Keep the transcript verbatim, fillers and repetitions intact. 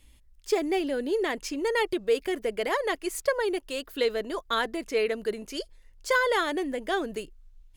చెన్నైలోని నా చిన్ననాటి బేకర్ దగ్గర నాకిష్టమైన కేక్ ఫ్లేవర్ను ఆర్డర్ చేయడం గురించి చాలా ఆనందంగా ఉంది.